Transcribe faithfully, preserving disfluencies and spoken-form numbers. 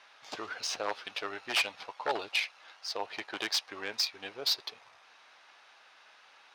threw herself into revision for college so he could experience university.